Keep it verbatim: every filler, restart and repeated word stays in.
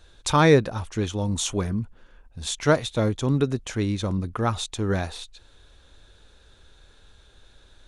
tired after his long swim, and stretched out under the trees on the grass to rest.